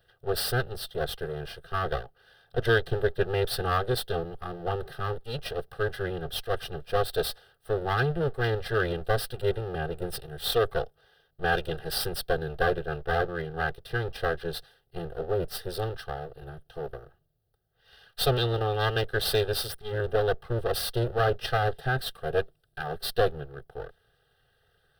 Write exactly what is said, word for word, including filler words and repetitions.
was sentenced yesterday in Chicago. A jury convicted Mapes and August on, on one count each of perjury and obstruction of justice for lying to a grand jury investigating Madigan's inner circle. Madigan has since been indicted on bribery and racketeering charges and awaits his own trial in October. Some Illinois lawmakers say this is the year they'll approve a statewide child tax credit. Alex Stegman reports.